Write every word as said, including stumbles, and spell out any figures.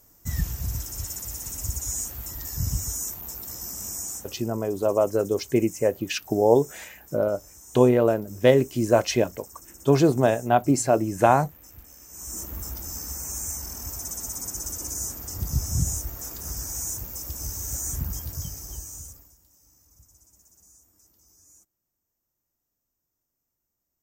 Začíname ju zavádzať do štyridsať škôl. To je len veľký začiatok. To, že sme napísali za